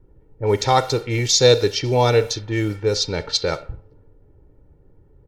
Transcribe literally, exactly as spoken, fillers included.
And we talked to, you said that you wanted to do this next step.